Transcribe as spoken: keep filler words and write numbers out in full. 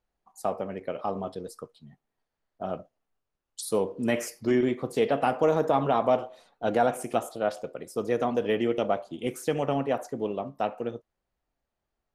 South আমেরিকার আলমা টেলিস্কোপটি নিয়ে। So next দুই উইক হচ্ছে এটা, তারপরে হয়তো আমরা আবার গ্যালাক্সি ক্লাস্টারে আসতে পারি। সো যেহেতু আমাদের রেডিওটা বাকি, এক্স রে মোটামুটি আজকে বললাম, তারপরে